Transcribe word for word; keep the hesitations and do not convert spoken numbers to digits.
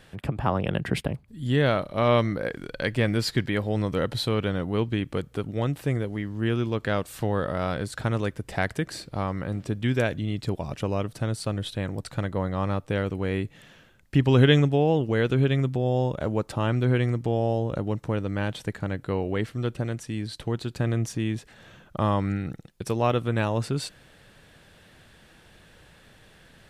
compelling and interesting. Yeah. Um, again, this could be a whole nother episode, and it will be, but the one thing that we really look out for uh, is kind of like the tactics. Um, and to do that, you need to watch a lot of tennis to understand what's kind of going on out there, the way people are hitting the ball, where they're hitting the ball, at what time they're hitting the ball, at what point of the match they kind of go away from their tendencies, towards their tendencies. Um, it's a lot of analysis.